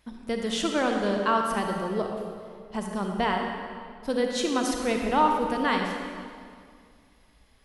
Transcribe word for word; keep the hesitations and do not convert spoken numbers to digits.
that the sugar on the outside of the loaf has gone bad, so that she must scrape it off with a knife.